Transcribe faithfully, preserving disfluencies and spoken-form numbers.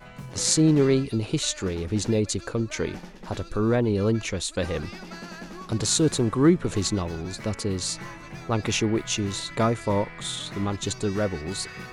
The scenery and history of his native country had a perennial interest for him, and a certain group of his novels, that is, Lancashire Witches, Guy Fawkes, The Manchester Rebels,